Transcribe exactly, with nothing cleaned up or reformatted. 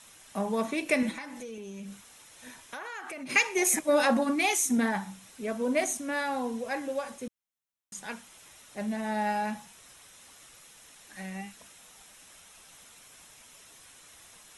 هو في كان حد. اه كان حد اسمه ابو نسمة. يا ابو نسمة وقال له وقت. مش عارف. انا. آه